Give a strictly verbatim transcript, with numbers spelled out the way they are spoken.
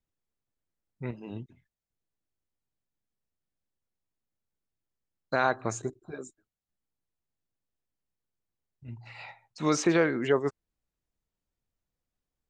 Uhum. Ah, com certeza. Se você já, já ouviu